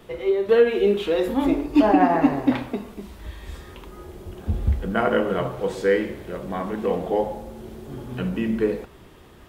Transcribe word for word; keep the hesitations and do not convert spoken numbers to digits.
Uh, very interesting. And now that we have say that Mammy don't call and be paid.